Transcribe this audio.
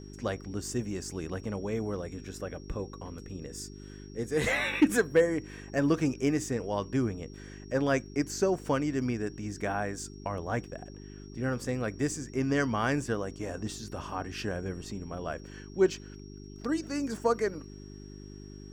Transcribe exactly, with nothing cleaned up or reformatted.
like lasciviously, like in a way where like it's just like a poke on the penis. It's it's a very, and looking innocent while doing it. And like it's so funny to me that these guys are like that. Do you know what I'm saying? Like this is in their minds, they're like, yeah, this is the hottest shit I've ever seen in my life. Which three things fucking